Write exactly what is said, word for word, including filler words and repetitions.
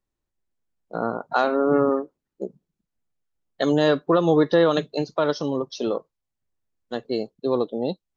আহ, আর এমনি পুরো মুভিটাই অনেক ইন্সপিরেশন মূলক ছিল নাকি, কি বলো তুমি?